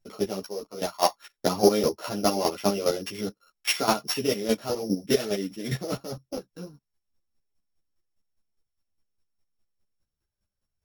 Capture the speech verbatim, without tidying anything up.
特效做的特别好。然后我也有看到网上有人就是刷去电影院看了五遍了已经。